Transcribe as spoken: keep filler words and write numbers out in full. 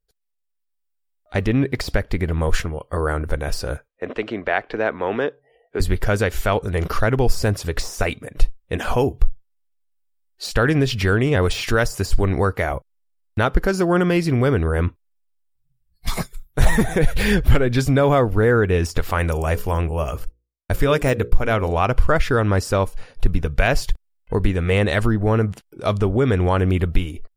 I didn't expect to get emotional around Vanessa, and thinking back to that moment, it was because I felt an incredible sense of excitement and hope. Starting this journey, I was stressed this wouldn't work out. Not because there weren't amazing women, Rim. But I just know how rare it is to find a lifelong love. I feel like I had to put out a lot of pressure on myself to be the best or be the man every one of, of the women wanted me to be.